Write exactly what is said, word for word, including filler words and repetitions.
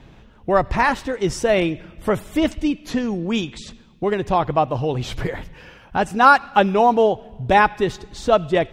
where a pastor is saying, for fifty-two weeks, we're going to talk about the Holy Spirit. That's not a normal Baptist subject